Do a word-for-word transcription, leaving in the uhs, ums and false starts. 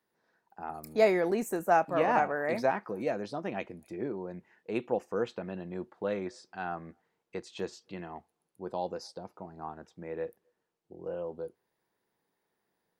Um, yeah, your lease is up or yeah, whatever, right? Exactly. Yeah, there's nothing I can do. And April first, I'm in a new place. Um, it's just, you know, with all this stuff going on, it's made it a little bit